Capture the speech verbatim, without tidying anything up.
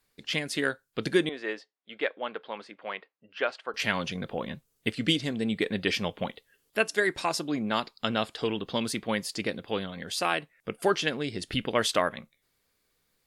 chance here, but the good news is you get one diplomacy point just for challenging Napoleon. If you beat him, then you get an additional point. That's very possibly not enough total diplomacy points to get Napoleon on your side, but fortunately his people are starving.